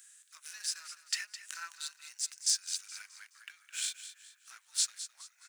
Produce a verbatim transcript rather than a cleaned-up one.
Of this, out of ten thousand instances that I might produce, I will cite one.